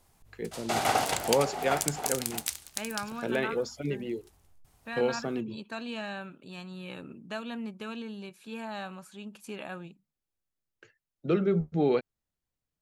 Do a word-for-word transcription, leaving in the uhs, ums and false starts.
اوكي طيب هو يعرف ناس كتير قوي هناك، ايوه عموما خلاني انا اعرف يوصلني بيهم. هو فعلا اعرف وصلني ان بيهم. ايطاليا يعني دولة من الدول اللي فيها مصريين كتير قوي. دول بيبقوا